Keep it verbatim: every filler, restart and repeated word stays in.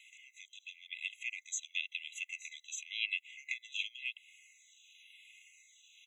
ألفين وتسعمائة وستة وتسعين كانت جمعة